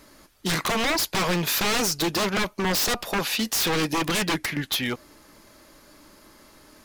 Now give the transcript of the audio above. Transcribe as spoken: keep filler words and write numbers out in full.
Il commence par une phase de développement saprophyte sur les débris de culture.